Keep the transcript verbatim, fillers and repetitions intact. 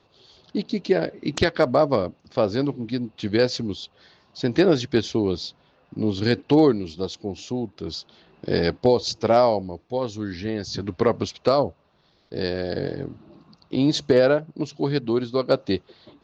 e que, que, e que acabava fazendo com que tivéssemos centenas de pessoas nos retornos das consultas é, pós-trauma, pós-urgência do próprio hospital, é, em espera nos corredores do H T.